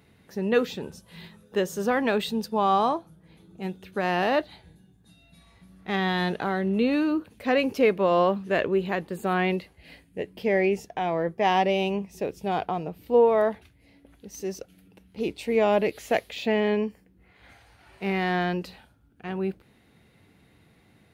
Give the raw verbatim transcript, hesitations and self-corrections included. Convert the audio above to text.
and notions. This is our notions wall and thread, and our new cutting table that we had designed that carries our batting so it's not on the floor. This is the patriotic section, and and we